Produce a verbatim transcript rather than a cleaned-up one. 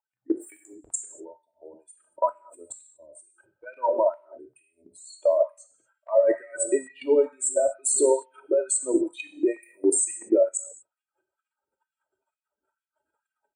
fifteen percent welcome bonus on your first deposit. Bet online how the game starts. Alright guys, enjoy this episode. Let us know what you think, and we'll see you guys